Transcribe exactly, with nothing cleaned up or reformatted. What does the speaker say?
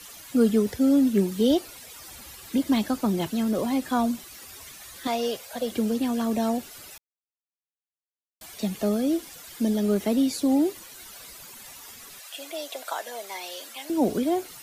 Người dù thương dù ghét, biết mai có còn gặp nhau nữa hay không, hay có đi chung với nhau lâu đâu. Chàng tới, mình là người phải đi xuống. Chuyến đi trong cõi đời này ngắn ngủi đó,